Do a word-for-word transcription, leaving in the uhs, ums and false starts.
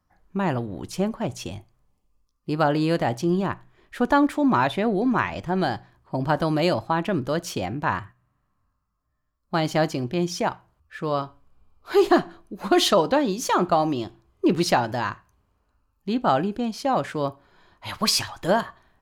卖了五千块钱。李宝莉有点惊讶，说当初马学武买他们恐怕都没有花这么多钱吧。万小景便笑说，哎呀，我手段一向高明，你不晓得啊？李宝莉便笑说，哎呀，我晓得，